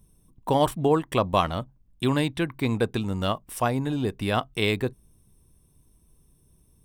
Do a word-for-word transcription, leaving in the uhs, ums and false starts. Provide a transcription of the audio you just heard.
korfball ക്ലബ്ബാണ് United കിംഗ്ഡത്തിൽ നിന്ന് ഫൈനലിലെത്തിയ ഏക